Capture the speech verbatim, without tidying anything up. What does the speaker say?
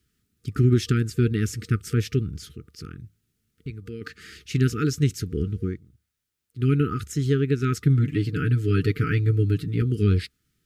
Die Grübelsteins würden erst in knapp zwei Stunden zurück sein. Ingeborg schien das alles nicht zu beunruhigen. Die neunundachtzigjährige saß gemütlich in eine Wolldecke eingemummelt in ihrem Rollstuhl.